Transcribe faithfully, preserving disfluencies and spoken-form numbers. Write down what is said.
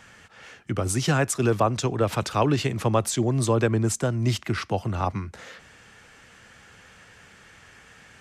Über sicherheitsrelevante oder vertrauliche Informationen soll der Minister nicht gesprochen haben.